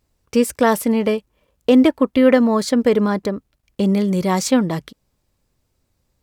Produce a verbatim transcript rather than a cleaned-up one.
Practice ക്ലാസ്സിനിടെ എൻറെ കുട്ടിയുടെ മോശം പെരുമാറ്റം എന്നിൽ നിരാശ ഉണ്ടാക്കി.